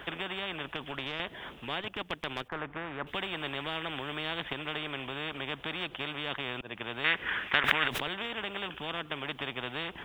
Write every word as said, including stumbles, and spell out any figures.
நிர்கதியாய் நிற்கக்கூடிய பாதிக்கப்பட்ட மக்களுக்கு எப்படி இந்த நிவாரணம் முழுமையாக சென்றடையும் என்பது மிகப்பெரிய கேள்வியாக இருந்திருக்கிறது. தற்போது பல்வேறு இடங்களில் போராட்டம் வெடித்திருக்கிறது.